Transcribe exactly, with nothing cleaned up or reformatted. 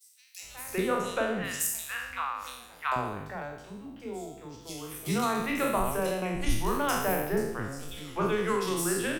They don't spend this guy. God, you know, I think about that and I think we're not that different. Whether you're religious